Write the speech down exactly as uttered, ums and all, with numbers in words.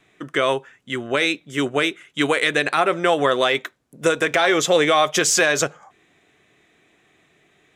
go, you wait, you wait, you wait, and then out of nowhere, like, the, the guy who's holding off just says,